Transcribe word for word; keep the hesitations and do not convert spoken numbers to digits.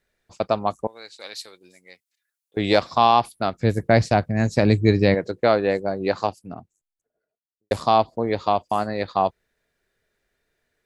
फतम्मा को वाले से बदल देंगे। तो यखाफना, फिर ज़िक्र साकिनैन से अलिफ गिर जाएगा तो क्या हो जाएगा, यखाफना। यखाफो, यखाफाना, यखाफ।